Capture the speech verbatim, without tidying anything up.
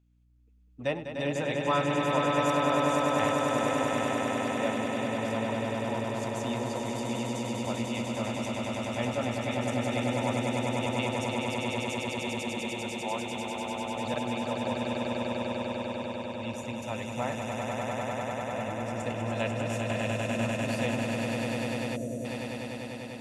Then there is a requirement for festivals and six years of experience in quality assurance, hands-on experience in delivering quality A P I testing experience, a small team, measurement of these things are required. And this is the email address.